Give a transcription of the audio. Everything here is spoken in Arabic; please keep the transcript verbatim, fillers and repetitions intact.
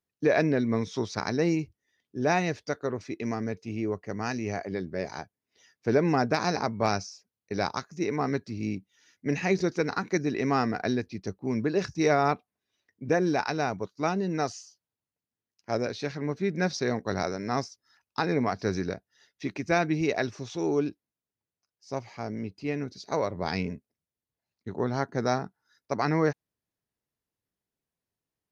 لأن المنصوص عليه لا يفتقر في إمامته وكمالها إلى البيعة، فلما دعا العباس إلى عقد إمامته من حيث تنعقد الإمامة التي تكون بالاختيار دل على بطلان النص. هذا الشيخ المفيد نفسه ينقل هذا النص عن المعتزلة في كتابه الفصول صفحة مئتين وتسعة وأربعين، يقول هكذا. طبعا هو